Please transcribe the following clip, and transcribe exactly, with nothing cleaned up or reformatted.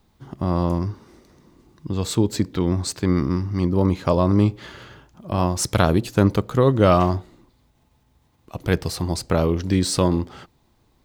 uh, zo súcitu s tými dvomi chalanmi uh, spraviť tento krok a, a preto som ho spravil. Vždy som